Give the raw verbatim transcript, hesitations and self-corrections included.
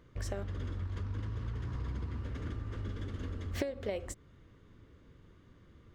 So. Fullplex.